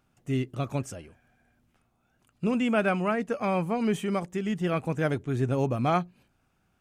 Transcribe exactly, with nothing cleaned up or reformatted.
te rencontre ça yo. Nous dit Madame Wright, avant M. Martelly te rencontré avec président Obama,